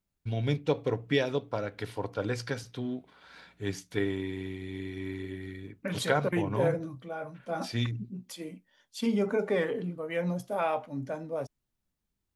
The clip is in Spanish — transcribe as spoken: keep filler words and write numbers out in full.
momento apropiado para que fortalezcas tú, este, El tu sector campo, ¿no? interno, claro. ta- Sí, sí, sí, yo creo que el gobierno está apuntando